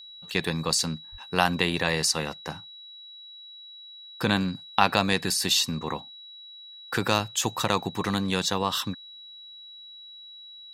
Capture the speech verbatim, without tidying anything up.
얻게 된 것은 란데이라에서였다. 그는 아가메드스 신부로 그가 조카라고 부르는 여자와 함께